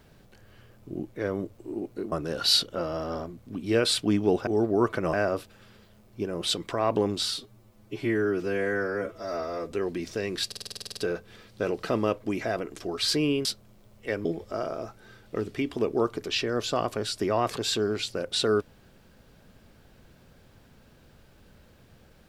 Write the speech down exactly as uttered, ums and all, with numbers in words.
And on this, uh, yes, we will. We're working on have, you know, some problems here or there. Uh, there will be things to, that'll come up we haven't foreseen, and uh, or the people that work at the sheriff's office, the officers that serve.